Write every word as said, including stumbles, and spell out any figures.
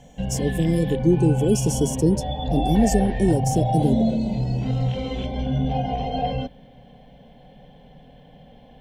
So via the Google Voice Assistant and Amazon Alexa enabled.